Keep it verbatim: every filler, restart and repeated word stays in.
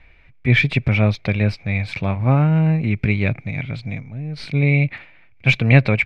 Пишите, пожалуйста, лестные слова и приятные разные мысли, потому что мне это очень